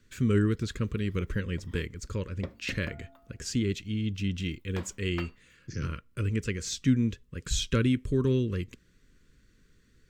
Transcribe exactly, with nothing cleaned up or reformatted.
familiar with this company, but apparently it's big. It's called, I think, Chegg, like C H E G G, and it's a, uh, I think it's like a student like study portal, like